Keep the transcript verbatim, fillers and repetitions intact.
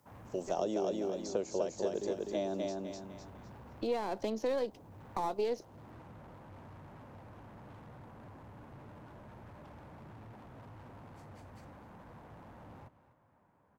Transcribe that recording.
value, value in social activity, activity and, and yeah, things that are like obvious.